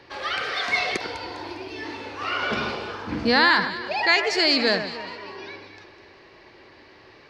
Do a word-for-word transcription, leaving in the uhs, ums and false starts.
Ja, kijk eens even.